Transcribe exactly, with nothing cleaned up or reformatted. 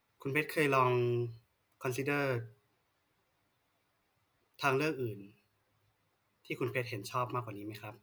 คุณเพชรเคยลอง consider ทางเลือกอื่นที่คุณเพชรเห็นชอบมากกว่านี้ไหมครับ